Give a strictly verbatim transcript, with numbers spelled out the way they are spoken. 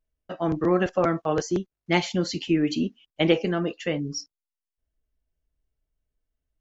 on broader foreign policy, national security, and economic trends.